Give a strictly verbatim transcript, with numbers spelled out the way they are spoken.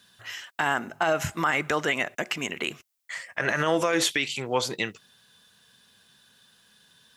um, of my building a, a community. And and although speaking wasn't in